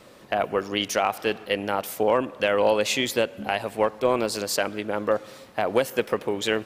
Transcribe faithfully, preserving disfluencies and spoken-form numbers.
uh, were redrafted in that form. They're all issues that I have worked on as an Assembly member uh, with the proposer